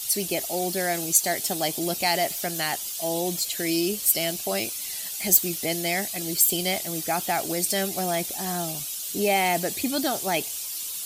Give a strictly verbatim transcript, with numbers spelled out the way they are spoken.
as we get older and we start to like look at it from that old tree standpoint, because we've been there and we've seen it and we've got that wisdom, we're like, oh yeah, but people don't like